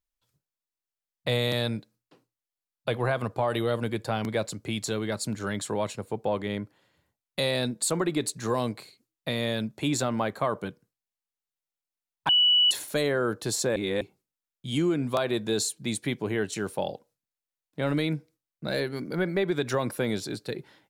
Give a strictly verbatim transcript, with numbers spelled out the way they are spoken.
And like we're having a party, we're having a good time. We got some pizza, we got some drinks, we're watching a football game. And somebody gets drunk and pees on my carpet. It's fair to say you invited this these people here, it's your fault. You know what I mean? Maybe the drunk thing is, is t-